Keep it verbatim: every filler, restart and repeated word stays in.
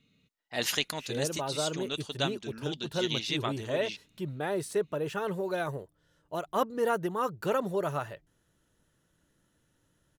Elle fréquente l'institution Notre-Dame de Lourdes dirigée par des religieux कि मैं इससे परेशान हो गया हूं और अब मेरा दिमाग गर्म हो रहा है।